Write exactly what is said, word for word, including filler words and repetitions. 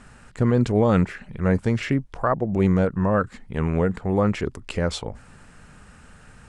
come into lunch, and I think she probably met Mark and went to lunch at the castle.